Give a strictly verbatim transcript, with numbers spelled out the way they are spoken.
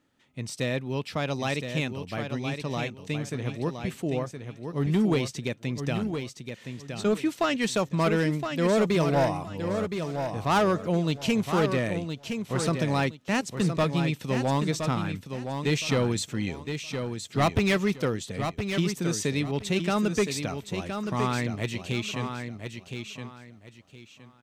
Instead, we'll try to light Instead, a candle we'll by bringing to light things that have worked before or new ways to get things done. So if you find yourself muttering, there ought to be a law, there ought to be a law. If I were only king for a day, or something like, that's been bugging me for the longest time, this show is for you. Dropping every Thursday, Keys to the City will take on the big stuff like crime, education,